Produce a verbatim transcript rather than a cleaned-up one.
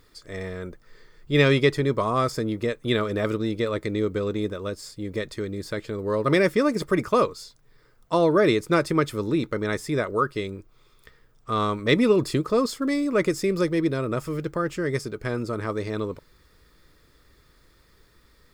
And, you know, you get to a new boss and you get, you know, inevitably you get like a new ability that lets you get to a new section of the world. I mean, I feel like it's pretty close already. It's not too much of a leap. I mean, I see that working. Um, maybe a little too close for me. Like, it seems like maybe not enough of a departure. I guess it depends on how they handle the